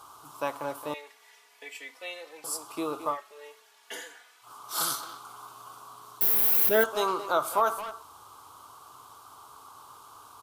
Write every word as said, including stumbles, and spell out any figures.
that kind of thing. Make sure you clean it and peel it properly. Third thing, uh, fourth